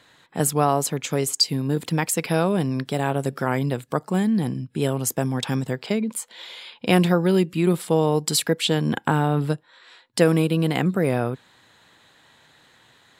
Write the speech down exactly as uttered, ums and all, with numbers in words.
as well as her choice to move to Mexico and get out of the grind of Brooklyn and be able to spend more time with her kids, and her really beautiful description of donating an embryo.